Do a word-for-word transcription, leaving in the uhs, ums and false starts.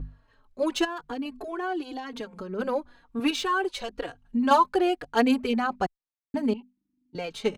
ઊંચા અને કુણા લીલા જંગલોનો વિશાળ છત્ર નોકરેક અને તેના પર્યાવરણને આવરી લે છે.